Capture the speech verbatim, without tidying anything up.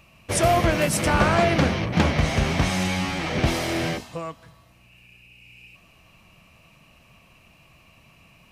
It's over this time. Hook.